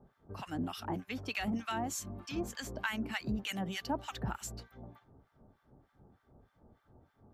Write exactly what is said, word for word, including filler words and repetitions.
Kommen noch ein wichtiger Hinweis: Dies ist ein K I-generierter Podcast.